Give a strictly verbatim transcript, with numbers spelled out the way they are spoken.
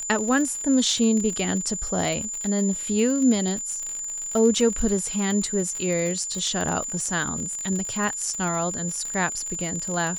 At once the machine began to play, and in a few minutes Ojo put his hand to his ears to shut out the sounds, and the cat snarled and Scraps began to laugh